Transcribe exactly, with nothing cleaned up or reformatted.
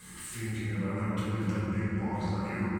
Thinking about until that big boss like you.